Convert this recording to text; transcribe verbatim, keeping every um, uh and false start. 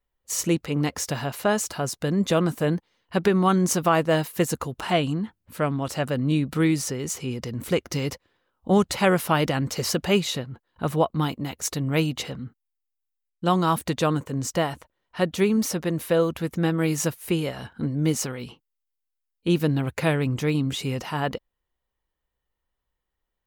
Sleeping next to her first husband, Jonathan, had been ones of either physical pain, from whatever new bruises he had inflicted, or terrified anticipation of what might next enrage him. Long after Jonathan's death, her dreams had been filled with memories of fear and misery. Even the recurring dreams she had had